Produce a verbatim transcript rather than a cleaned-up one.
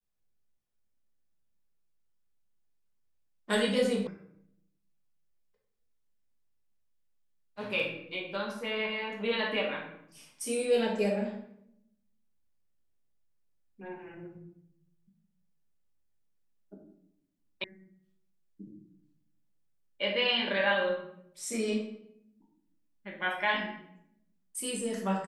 Así que sí. Ok, entonces vive en la Tierra. Sí vive en la Tierra. Mm, es de Enredados, Sí, el Pascal. sí, sí, es vasco.